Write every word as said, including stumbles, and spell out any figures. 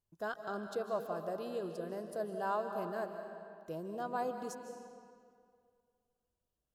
तां आमचे वफादारी येवजण्यांचो लाव घेनात तेन्ना वायट दिसता.